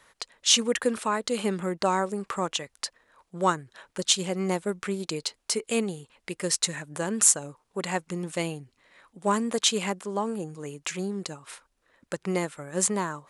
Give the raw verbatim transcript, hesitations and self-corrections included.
she would confide to him her darling project, one that she had never breathed to any, because to have done so would have been vain, one that she had longingly dreamed of, but never, as now,